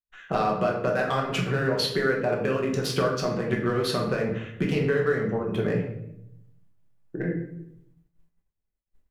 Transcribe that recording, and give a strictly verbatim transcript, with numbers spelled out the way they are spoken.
Uh, but but that entrepreneurial spirit, that ability to start something, to grow something, became very, very important to me. Great.